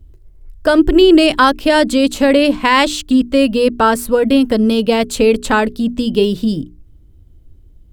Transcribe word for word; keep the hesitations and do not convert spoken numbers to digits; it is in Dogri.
कंपनी ने आखेआ जे छड़े हैश कीते गे पासवर्डें कन्नै गै छेड़ छाड़ कीती गेई ही।